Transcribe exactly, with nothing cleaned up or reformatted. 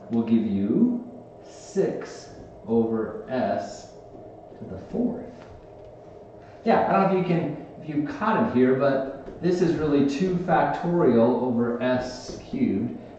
will give you six over s to the fourth. Yeah, I don't know if you can, if you caught it here, but this is really two factorial over s cubed.